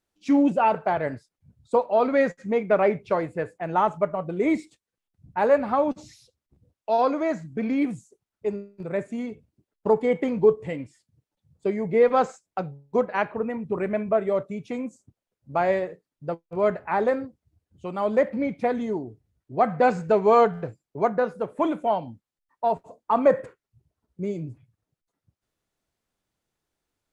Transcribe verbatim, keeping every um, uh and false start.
choose our parents. So always make the right choices. And last but not the least, Allen House always believes in reciprocating good things. So you gave us a good acronym to remember your teachings by the word Allen. So now let me tell you, what does the word, what does the full form of Amit mean?